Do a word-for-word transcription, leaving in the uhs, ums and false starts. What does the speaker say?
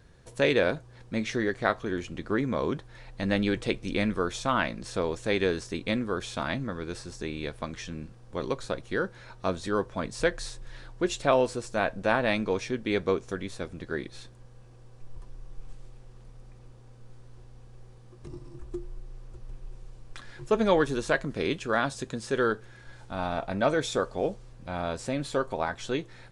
theta, make sure your calculator is in degree mode, and then you would take the inverse sine. So theta is the inverse sine, remember this is the uh, function, what it looks like here, of zero point six, which tells us that that angle should be about thirty-seven degrees. Flipping over to the second page, we're asked to consider uh, another circle, uh, same circle actually,